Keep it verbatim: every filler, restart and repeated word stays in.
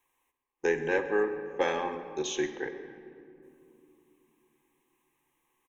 They never found the secret.